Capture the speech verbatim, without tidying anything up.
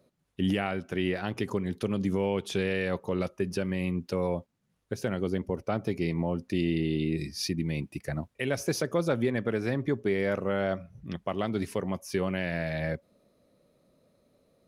gli altri anche con il tono di voce o con l'atteggiamento. Questa è una cosa importante che in molti si dimenticano. E la stessa cosa avviene per esempio per, parlando di formazione